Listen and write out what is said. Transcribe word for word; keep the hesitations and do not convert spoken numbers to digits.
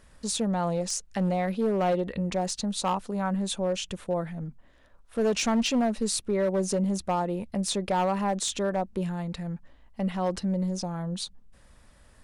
to Sir Melias, and there he alighted and dressed him softly on his horse tofore him. For the truncheon of his spear was in his body, and Sir Galahad stirred up behind him, and held him in his arms.